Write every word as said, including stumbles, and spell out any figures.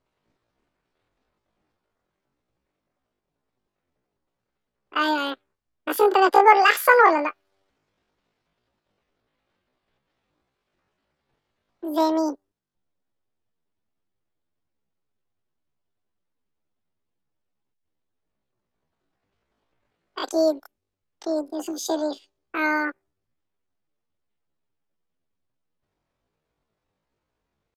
أيوه، أيوه. بس أنت تعتبره الأحسن والّا لأ؟ زي مين؟ أكيد، أكيد يوسف الشريف. آه.